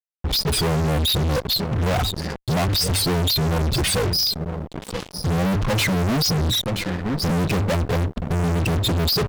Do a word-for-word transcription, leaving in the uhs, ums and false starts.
Mops the floor moves and mops the ground. Mops the floor so you mops your face. And when the pressure releases, then you get back up and then you get to the sit